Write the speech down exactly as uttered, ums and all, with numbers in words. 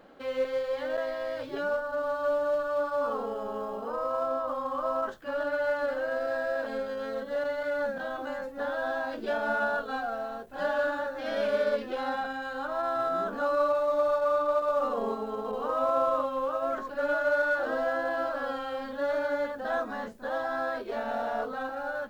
стояла